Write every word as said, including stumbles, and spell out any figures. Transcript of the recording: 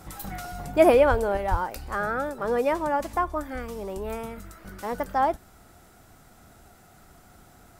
Giới thiệu với mọi người rồi. Đó, mọi người nhớ follow TikTok của hai người này nha. Đó, sắp tới